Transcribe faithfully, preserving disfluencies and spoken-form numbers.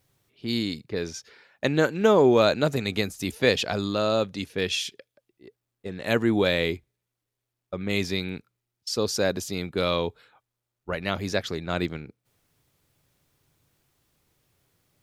He, because, and no, no uh, nothing against D Fish. I love D Fish in every way. Amazing. So sad to see him go. Right now, he's actually not even